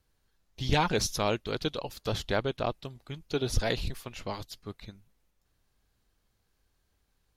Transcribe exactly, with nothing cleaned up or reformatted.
Die Jahreszahl deutet auf das Sterbedatum Günther des Reichen von Schwarzburg hin.